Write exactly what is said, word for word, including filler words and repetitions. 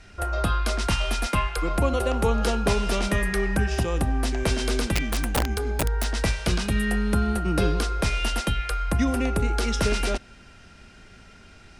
We burn out them guns and bombs and ammunition. Mm-hmm. Unity is strength.